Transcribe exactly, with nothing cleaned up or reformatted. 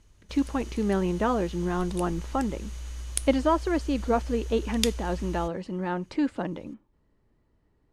two point two million dollars in Round one funding. It has also received roughly eight hundred thousand dollars in Round two funding.